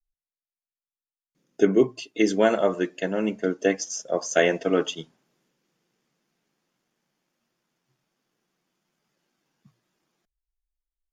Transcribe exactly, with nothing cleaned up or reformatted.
The book is one of the canonical texts of Scientology.